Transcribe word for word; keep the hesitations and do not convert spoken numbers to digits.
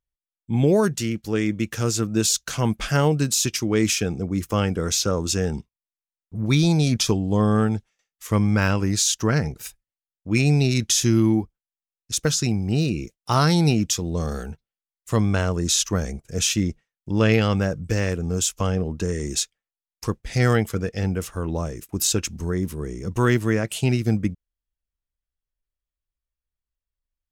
more deeply because of this compounded situation that we find ourselves in. We need to learn from Mally's strength. We need to, especially me, I need to learn from Mally's strength as she lay on that bed in those final days, preparing for the end of her life with such bravery, a bravery I can't even begin.